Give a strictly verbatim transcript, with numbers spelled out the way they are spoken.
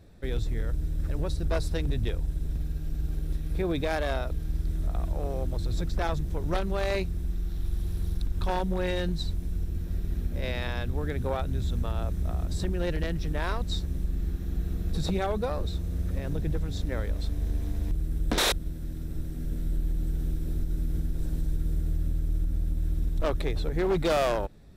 Areas here, and what's the best thing to do? Here we got a uh, almost a six thousand foot runway, calm winds, and we're going to go out and do some uh, uh, simulated engine outs to see how it goes and look at different scenarios. Okay, so here we go.